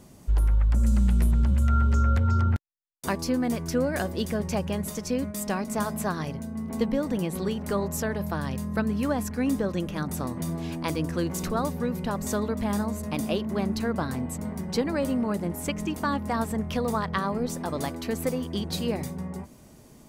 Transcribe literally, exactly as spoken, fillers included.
Our two-minute tour of Ecotech Institute starts outside. The building is LEED Gold certified from the U S Green Building Council and includes twelve rooftop solar panels and eight wind turbines, generating more than sixty-five thousand kilowatt hours of electricity each year.